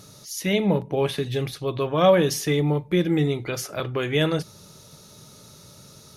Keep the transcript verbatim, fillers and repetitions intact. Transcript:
Seimo posėdžiams vadovauja Seimo pirmininkas arba vienas